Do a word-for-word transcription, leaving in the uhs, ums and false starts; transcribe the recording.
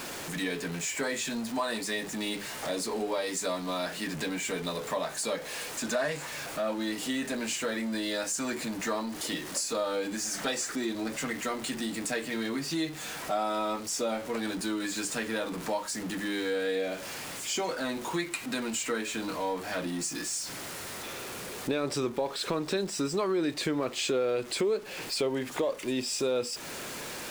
video demonstrations. My name's Anthony. As always, I'm uh, here to demonstrate another product. So today uh, we're here demonstrating the uh, silicon drum kit. So this is basically an electronic drum kit that you can take anywhere with you. Um, so what I'm going to do is just take it out of the box and give you a uh, short and quick demonstration of how to use this. Now into the box contents. There's not really too much uh, to it. So we've got this uh,